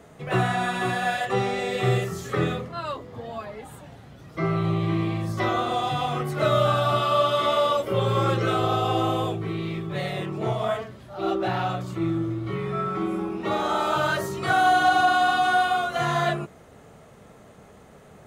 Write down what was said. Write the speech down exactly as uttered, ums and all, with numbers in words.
That is true. Oh, boys. Please don't go, for though we've been warned about you, you must know that.